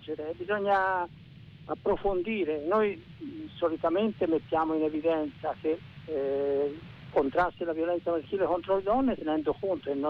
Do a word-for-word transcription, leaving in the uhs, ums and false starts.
Bisogna approfondire. Noi solitamente mettiamo in evidenza che eh, contrasti la violenza maschile contro le donne tenendo conto del